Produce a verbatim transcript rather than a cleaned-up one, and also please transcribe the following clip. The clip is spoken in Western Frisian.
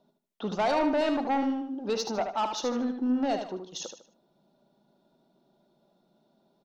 Doe't wy oan bern begûnen, wisten we absolút net hoe't je soe.